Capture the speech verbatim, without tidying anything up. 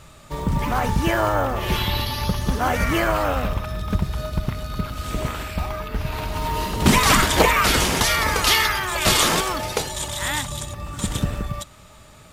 Мою! Мою!